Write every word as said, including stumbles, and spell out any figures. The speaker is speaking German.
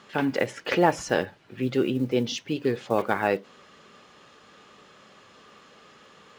Fand es klasse, wie du ihm den Spiegel vorgehalten